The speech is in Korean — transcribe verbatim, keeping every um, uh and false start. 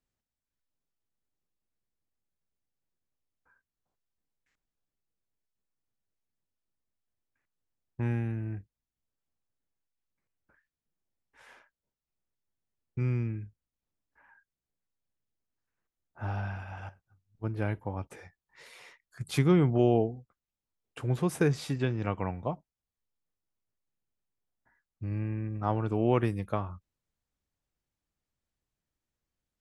음, 음, 아, 뭔지 알 것 같아. 그 지금이 뭐 종소세 시즌이라 그런가? 음, 아무래도 오월이니까.